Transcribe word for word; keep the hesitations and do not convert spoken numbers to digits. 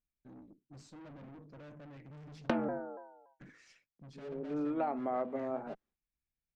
بس هم بيعملوه بطريقة تانية كده، مش مش عارف بقى لا، عشان ما ما